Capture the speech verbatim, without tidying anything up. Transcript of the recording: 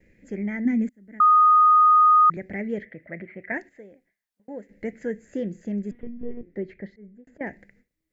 анализ для проверки квалификации ГОС пятьсот семь семьдесят девять точка шестьдесят.